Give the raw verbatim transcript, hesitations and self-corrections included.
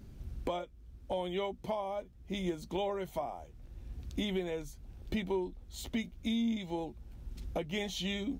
but on your part he is glorified. Even as people speak evil against you,